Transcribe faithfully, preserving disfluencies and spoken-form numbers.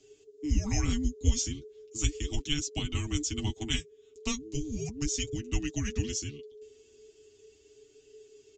মুৰুৰে মোক কৈছিল যে শেহতীয়া স্পাইডাৰমেন চিনেমাখনে তাক বহুত বেছি উদ্যমী কৰি তুলিছিল।